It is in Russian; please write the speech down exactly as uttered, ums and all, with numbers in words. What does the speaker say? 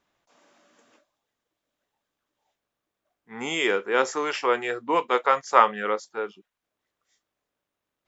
Нет, я слышу анекдот, до конца мне расскажи.